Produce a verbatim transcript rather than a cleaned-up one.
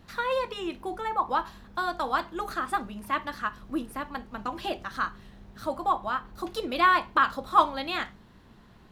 ใช่อดีตกูก็เลยบอกว่าเออแต่ว่าลูกค้าสั่งวิงแซบนะคะวิงแซบมันมันต้องเผ็ดอะค่ะเขาก็บอกว่าเขากินไม่ได้ปากเขาพองแล้วเนี่ย